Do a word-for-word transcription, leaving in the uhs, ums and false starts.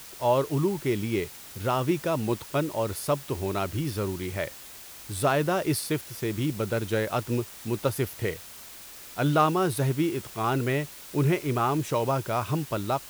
اور علو کے لیے راوی کا متقن اور ثبت ہونا بھی ضروری ہے۔ زائدہ اس صفت سے بھی بدرجہ اتم متصف تھے۔ علامہ ذہبی اتقان میں انہیں امام شعبہ کا ہم پلہ